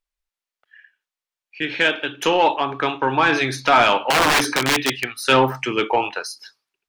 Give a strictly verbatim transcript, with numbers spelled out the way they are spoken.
He had a tough, uncompromising style, always committing himself to the contest.